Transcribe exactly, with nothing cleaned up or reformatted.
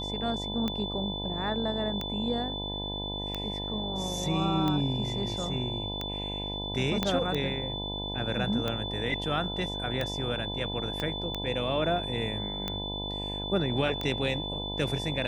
sino así como que comprar la garantía es como... Sí, ah, ¿qué es eso? Sí. De hecho, aberrante. Eh, aberrante uh-huh. totalmente. De hecho, antes habría sido garantía por defecto, pero ahora, eh, bueno, igual te pueden, te ofrecen garantía